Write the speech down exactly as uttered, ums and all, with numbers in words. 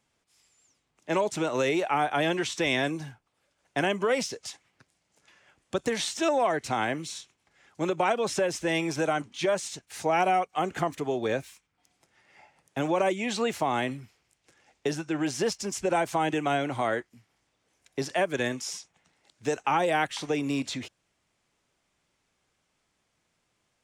And ultimately, I, I understand and I embrace it. But there still are times when the Bible says things that I'm just flat out uncomfortable with. And what I usually find is that the resistance that I find in my own heart is evidence that I actually need to